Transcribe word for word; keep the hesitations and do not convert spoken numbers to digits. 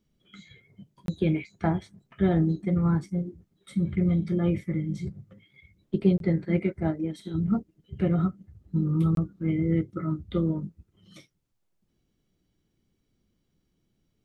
con quién estás realmente no hace simplemente la diferencia y que intenta de que cada día sea mejor, pero ajá, uno no puede de pronto